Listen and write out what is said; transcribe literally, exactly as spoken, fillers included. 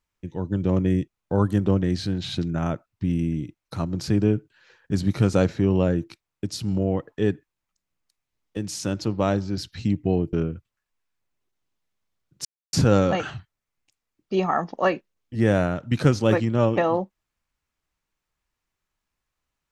think organ donate organ donations should not be compensated is because I feel like it's more it incentivizes people to to Like be harmful, like yeah, because like like you know kill.